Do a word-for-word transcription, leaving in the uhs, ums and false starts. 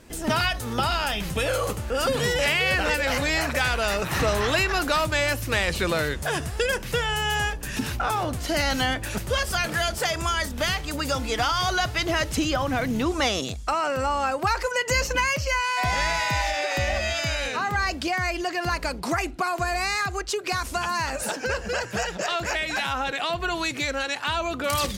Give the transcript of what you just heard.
It's not mine, boo. And Honey Win got a Selena Gomez smash alert. Oh, Tanner. Plus, our girl Tamar's back, and we gonna get all up in her tea on her new man. Oh, Lord. Welcome to Dish Nation! Hey! All right, Gary, looking like a grape over there. What you got for us? Okay, y'all, honey. Over the weekend, honey, our girl